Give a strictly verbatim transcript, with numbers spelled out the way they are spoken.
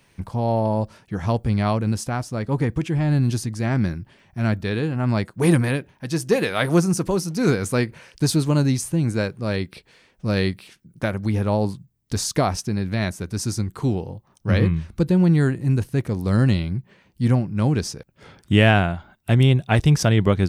call, you're helping out, and the staff's like, okay, put your hand in and just examine. And I did it, and I'm like, wait a minute, I just did it. I wasn't supposed to do this. Like, this was one of these things that like, like that we had all discussed in advance, that this isn't cool, right? Mm. But then when you're in the thick of learning, you don't notice it. Yeah. I mean, I think Sunnybrook is